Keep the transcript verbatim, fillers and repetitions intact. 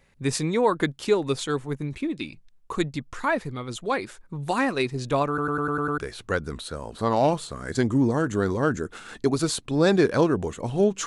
The Señor could kill the serf with impunity, could deprive him of his wife, violate his daughter. They spread themselves on all sides and grew larger and larger. It was a splendid elder bush, a whole